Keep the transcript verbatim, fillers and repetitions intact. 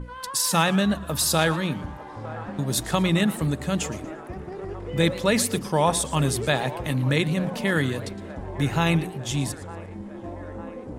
Simon of Cyrene, who was coming in from the country. They placed the cross on his back and made him carry it behind Jesus.